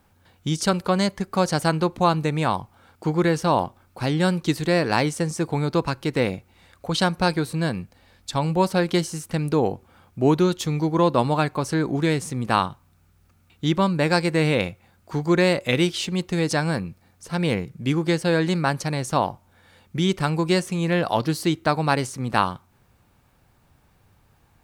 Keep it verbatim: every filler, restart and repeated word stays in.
이천 건의 특허 자산도 포함되며 구글에서 관련 기술의 라이센스 공유도 받게 돼 코샨파 교수는 정보 설계 시스템도 모두 중국으로 넘어갈 것을 우려했습니다. 이번 매각에 대해 구글의 에릭 슈미트 회장은 삼 일 미국에서 열린 만찬에서 미 당국의 승인을 얻을 수 있다고 말했습니다.